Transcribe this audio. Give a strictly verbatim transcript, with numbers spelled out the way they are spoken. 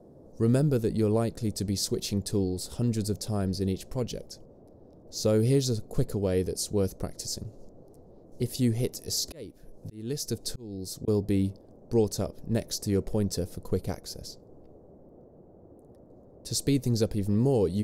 Remember that you're likely to be switching tools hundreds of times in each project. So here's a quicker way that's worth practicing. If you hit escape, the list of tools will be brought up next to your pointer for quick access. To speed things up even more, you